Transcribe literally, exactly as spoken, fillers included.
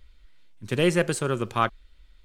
In today's episode of the podcast,